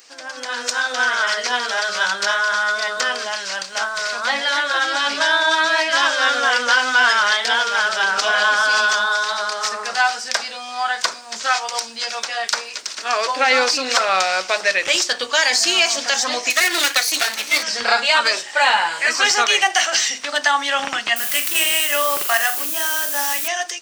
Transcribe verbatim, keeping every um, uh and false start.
Oh, traio-vos unha pandereta. Isto, tocar así é xuntarse a multidade nunha casita bandicentes enrabiados pra... Despois aquí cantaba, eu cantaba a mi unha, ya no te quiero, para cuñada, ya no te